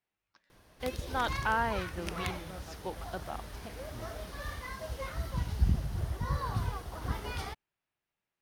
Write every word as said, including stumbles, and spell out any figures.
It's not I the wind spoke about him.